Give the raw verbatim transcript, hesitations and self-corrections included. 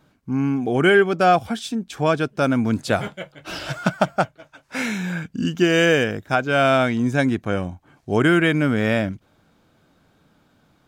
음, 월요일보다 훨씬 좋아졌다는 문자. 이게 가장 인상 깊어요. 월요일에는 왜